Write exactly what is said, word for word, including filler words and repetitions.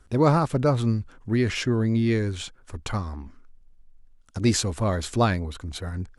There were half a dozen reassuring years for Tom, at least so far as flying was concerned.